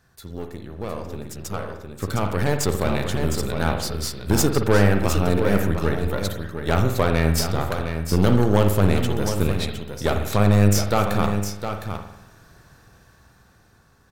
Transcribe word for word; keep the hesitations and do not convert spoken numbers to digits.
To look at your wealth in its entirety. For comprehensive financial news and analysis, visit the brand behind every great investor, yahoo finance dot com, the number one financial destination, yahoo finance dot com.